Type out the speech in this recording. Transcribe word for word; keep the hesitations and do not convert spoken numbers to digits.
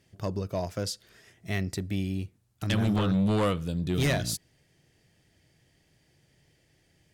public office and to be a and member. We want more of them doing yes. it.